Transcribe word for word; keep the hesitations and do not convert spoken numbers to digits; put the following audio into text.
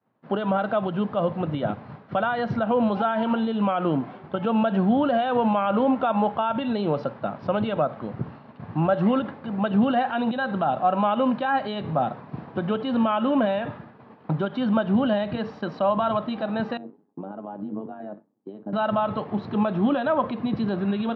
पूरे महर का वजूब का हुक्म दिया। फ़ला यसलहु मुज़ाहिमन लिल मालूम, तो जो मजहूल है वो मालूम का मुकाबिल नहीं हो सकता। समझिए बात को, मजहूल मजहूल है अनगिनत बार और मालूम क्या है, एक बार। तो जो चीज़ मालूम है, जो चीज़ मजहूल है कि सौ बार वती करने से महर वाजिब होगा या एक हज़ार बार, तो उसके मजहूल है ना वो कितनी चीज़ें ज़िंदगी में